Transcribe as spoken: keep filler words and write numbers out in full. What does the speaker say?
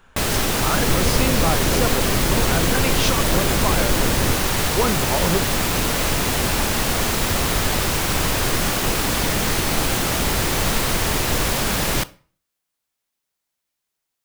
I was seen by several people and many shots were fired. One ball hit.